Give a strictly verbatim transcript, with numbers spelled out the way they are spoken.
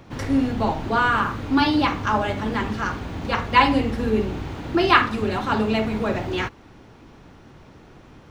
คือบอกว่าไม่อยากเอาอะไรทั้งนั้นค่ะอยากได้เงินคืนไม่อยากอยู่แล้วค่ะโรงแรมห่วยๆแบบเนี้ย